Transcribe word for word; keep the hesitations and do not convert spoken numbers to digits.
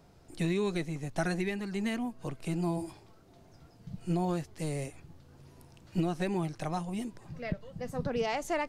Yo digo que si se está recibiendo el dinero, ¿por qué no, no, este, no hacemos el trabajo bien? Pues? Claro, las autoridades, ¿será